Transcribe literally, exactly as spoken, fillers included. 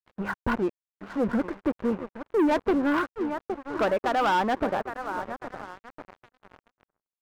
やっぱりすごく素敵。似合ってるわ。これからはあなたが